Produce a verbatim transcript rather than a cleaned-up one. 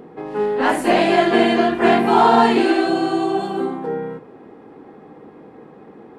I say a little prayer for you.